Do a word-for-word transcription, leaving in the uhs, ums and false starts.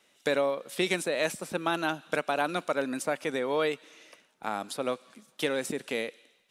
Pero fíjense, esta semana, preparando para el mensaje de hoy, um, solo quiero decir que